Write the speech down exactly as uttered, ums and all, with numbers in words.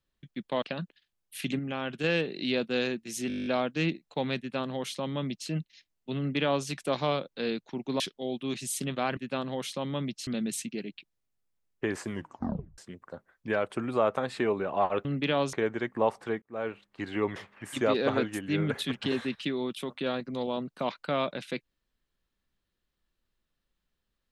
bir parken filmlerde ya da dizilerde komediden hoşlanmam için bunun birazcık daha e, kurgulaş olduğu hissini vermeden hoşlanmam için memesi gerekiyor. Kesinlikle. Kesinlikle. Diğer türlü zaten şey oluyor. Bunun biraz Arkaya direkt laugh track'ler giriyormuş gibi hissiyatlar evet değil geliyor. mi? Türkiye'deki o çok yaygın olan kahkaha efekt